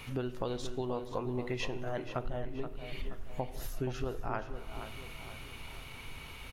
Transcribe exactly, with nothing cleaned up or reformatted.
built for the School of Communication and Academy of Visual Art.